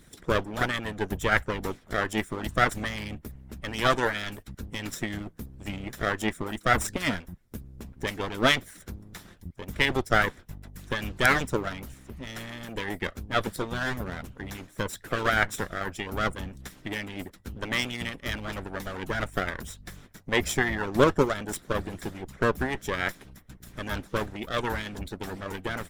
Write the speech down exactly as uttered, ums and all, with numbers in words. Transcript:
plug one end into the jack labeled R J forty-five main and the other end into the R J forty-five scan. Then go to length, then cable type, then down to length, and there you go. Now if it's a long run, or you need this coax or R J eleven, you're going to need the main unit and one of the remote identifiers. Make sure your local end is plugged into the appropriate jack, and then plug the other end into the remote identifier.